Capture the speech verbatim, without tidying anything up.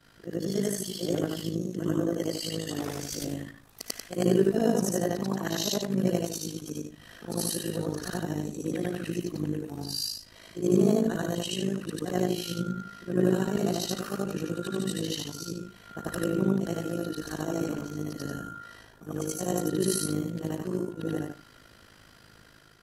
Le diversifier l'infini pour une vocation journalière. Elle ne peur en s'adaptant à chaque nouvelle activité, en se faisant au travail et bien plus vite qu'on ne le pense. Les miennes, par nature, plutôt califines, me le rappellent à chaque fois que je retourne sur les chantiers, après une longue période de travail à l'ordinateur. En l'espace de deux semaines, la peau de la